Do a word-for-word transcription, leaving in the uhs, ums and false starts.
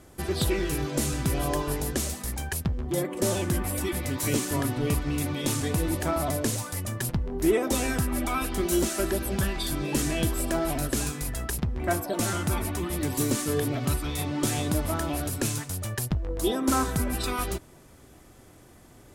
verstehen, ja. Der kleine Fickbetrieb von Britney nehmen wir in Kauf. Wir werden makellos, versetzen Menschen in Ekstase. Ganz klar, ungesund für mehr Wasser in meine Vase. Wir machen Schatten.